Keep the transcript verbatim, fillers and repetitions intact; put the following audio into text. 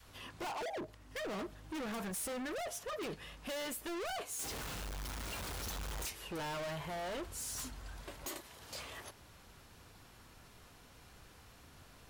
But, oh, hang on, you haven't seen the rest, have you? Here's the rest. Flower heads.